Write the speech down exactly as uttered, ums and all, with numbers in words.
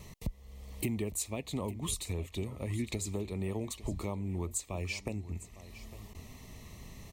In der zweiten Augusthälfte erhielt das Welternährungsprogramm nur zwei Spenden.